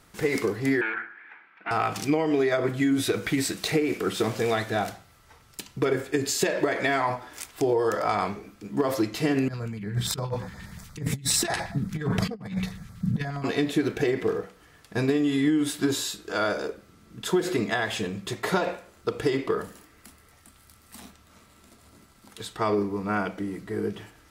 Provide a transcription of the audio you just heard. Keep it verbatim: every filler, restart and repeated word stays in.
paper here. Uh, normally I would use a piece of tape or something like that. But if it's set right now for um, roughly ten millimeters, so if you set your point down into the paper and then you use this uh, twisting action to cut the paper, this probably will not be good.